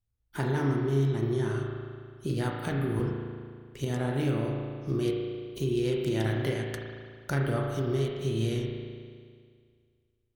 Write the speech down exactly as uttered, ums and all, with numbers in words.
Alama me lanya i yap adwol pyeraryo med iye pyeradek ka dok imed iye